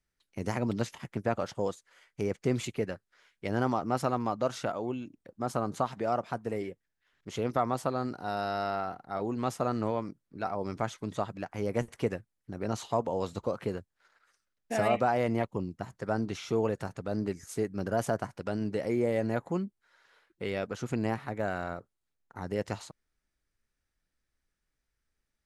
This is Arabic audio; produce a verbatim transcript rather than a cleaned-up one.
يعني دي حاجه ما نقدرش نتحكم فيها كاشخاص، هي بتمشي كده. يعني انا ما- مثلا ما اقدرش اقول مثلا صاحبي اقرب حد ليا، مش هينفع مثلا آه، اقول مثلا ان هو لا هو ما ينفعش يكون صاحبي، لا هي جت كده، احنا بقينا اصحاب او اصدقاء كده. سواء تمام. بقى ايا يكن تحت بند الشغل، تحت بند السيد مدرسه، تحت بند ايا يكن، هي بشوف ان هي حاجه عاديه تحصل.